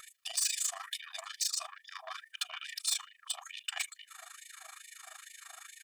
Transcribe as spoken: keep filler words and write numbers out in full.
die sie vor vielen Jahren zusammengearbeitet mit der Redaktion, so wie ich durchgehe.